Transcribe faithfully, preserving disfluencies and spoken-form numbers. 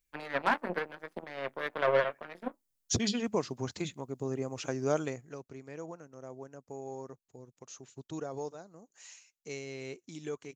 y demás, entonces no sé si me puede colaborar con eso. Sí, sí, sí, por supuestísimo que podríamos ayudarle. Lo primero, bueno, enhorabuena por, por, por su futura boda, ¿no? Eh, y lo que